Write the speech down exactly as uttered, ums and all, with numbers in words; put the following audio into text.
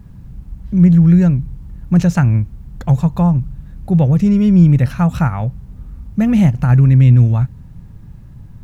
ไม่รู้เรื่องมันจะสั่งเอาข้าวกล้องกูบอกว่าที่นี่ไม่มีมีแต่ข้าวขาวแม่งไม่แหกตาดูในเมนูวะ